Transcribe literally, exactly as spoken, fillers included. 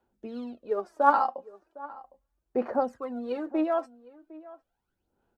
be yourself. Because when you be yourself,